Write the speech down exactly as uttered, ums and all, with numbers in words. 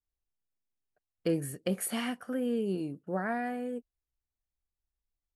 Ex exactly, right?